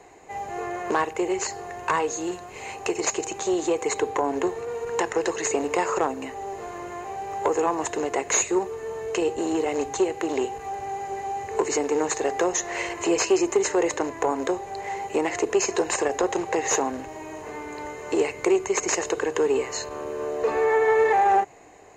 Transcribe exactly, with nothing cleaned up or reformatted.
Μάρτυρες, Άγιοι και θρησκευτικοί ηγέτες του πόντου τα πρωτοχριστιανικά χρόνια. Ο δρόμος του μεταξιού και η Ιρανική απειλή. Ο Βυζαντινός στρατός διασχίζει τρεις φορές τον πόντο για να χτυπήσει τον στρατό των Περσών. Οι ακρίτες της αυτοκρατορίας.